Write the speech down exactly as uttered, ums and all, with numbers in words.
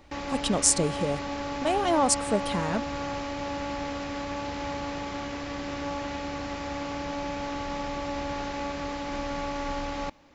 I cannot stay here. May I ask for a cab?